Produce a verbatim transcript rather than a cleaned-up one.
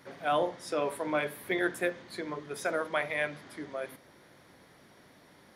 L. So from my fingertip to the center of my hand to my